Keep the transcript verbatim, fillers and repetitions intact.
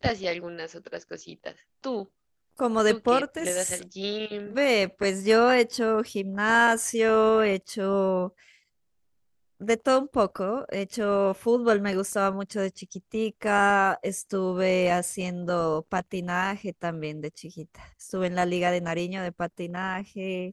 y algunas otras cositas. ¿Tú? Como ¿Tú qué? ¿Le das deportes, al gym? ve, pues yo he hecho gimnasio, he hecho de todo un poco. He hecho fútbol, me gustaba mucho de chiquitica. Estuve haciendo patinaje también de chiquita. Estuve en la Liga de Nariño de patinaje.